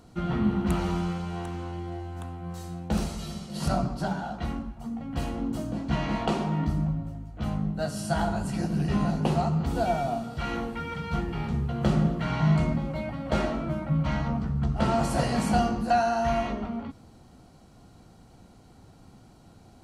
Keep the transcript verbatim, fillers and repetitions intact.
Sometimes the silence can be like thunder. I'll say sometimes